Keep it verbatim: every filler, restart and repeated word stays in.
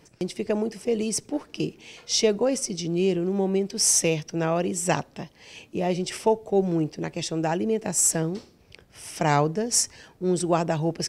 A gente fica muito feliz porque chegou esse dinheiro no momento certo, na hora exata. E a gente focou muito na questão da alimentação, fraldas, uns guarda-roupas